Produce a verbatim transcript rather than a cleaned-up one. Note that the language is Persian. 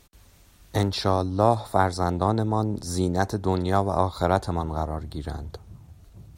انشاالله فرزندانمان زینت دنیا و آخرتمان قرار گیرند.